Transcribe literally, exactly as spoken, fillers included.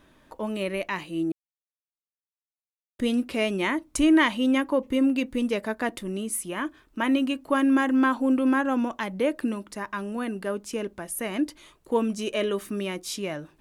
ong'ere ahinya. Piny Kenya tin ahinya kopim gi pinje kaka Tunisia, manigi kwan mar mahundu maromo adek nukta ang'wen gi auchiel pasent kuom ji eluf mia achiel.